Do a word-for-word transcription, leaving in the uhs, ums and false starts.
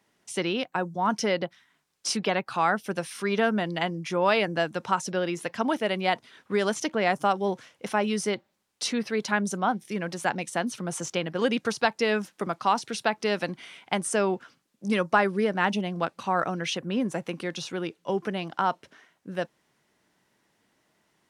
city. I wanted to get a car for the freedom and, and joy and the, the possibilities that come with it. And yet, realistically, I thought, well, if I use it two, three times a month, you know, does that make sense from a sustainability perspective, from a cost perspective? And and so, you know, by reimagining what car ownership means, I think you're just really opening up the